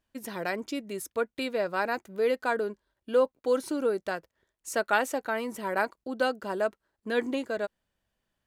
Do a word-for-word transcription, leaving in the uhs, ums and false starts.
झाडांची दिसपट्टी वेव्हारांत वेळ काडून लोक पोरसूं रोयतात, सकाळ सकाळीं झाडांक उदक घालप, नडणी करप